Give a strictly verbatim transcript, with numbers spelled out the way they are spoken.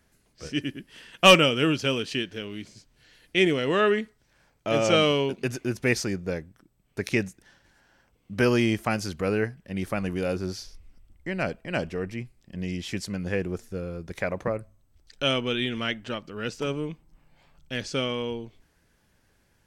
But. Oh no, there was hella shit till we. Anyway, where are we? And um, so it's it's basically the the kids. Billy finds his brother, and he finally realizes you're not you're not Georgie, and he shoots him in the head with the the cattle prod. Uh, but you know, Mike dropped the rest of them, and so